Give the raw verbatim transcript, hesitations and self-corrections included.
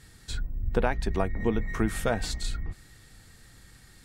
that acted like bulletproof vests.